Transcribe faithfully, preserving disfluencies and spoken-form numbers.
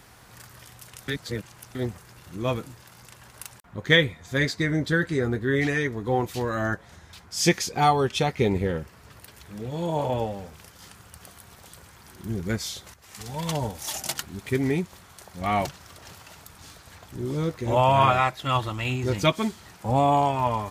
Thanksgiving. Love it. Okay, Thanksgiving turkey on the Green Egg. We're going for our six hour check-in here. Whoa. Look at this. Whoa. Are you kidding me? Wow. Look at oh, that. Oh, that smells amazing. That's something? Oh.